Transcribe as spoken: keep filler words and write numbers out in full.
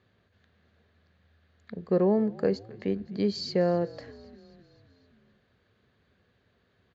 громкость пятьдесят